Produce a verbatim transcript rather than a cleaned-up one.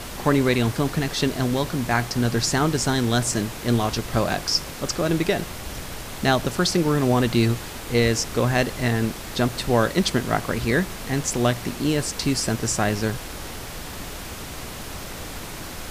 Corny Radio and Film Connection, and welcome back to another sound design lesson in Logic Pro X. Let's go ahead and begin. Now, the first thing we're going to want to do is go ahead and jump to our instrument rack right here and select the E S two synthesizer.